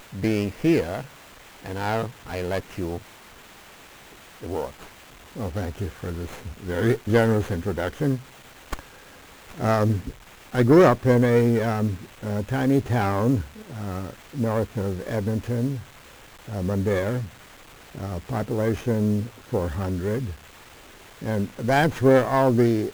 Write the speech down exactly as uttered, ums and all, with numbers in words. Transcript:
being here, and now I let you the word. Well, thank you for this very generous introduction. Um, I grew up in a, um, a tiny town uh, north of Edmonton, uh, Mundare, uh, population four hundred, and that's where all the